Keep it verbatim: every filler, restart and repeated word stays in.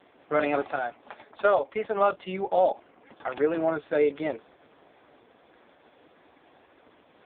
running out of time. So, peace and love to you all. I really want to say again,